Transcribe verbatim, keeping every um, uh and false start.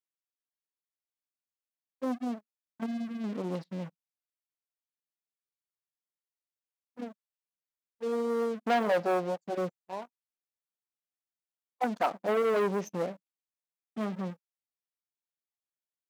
うんうん。うーん、いいですね。うん。へえ、何の動物ですか？ワンちゃん、おお、いいですね。うん、ふん。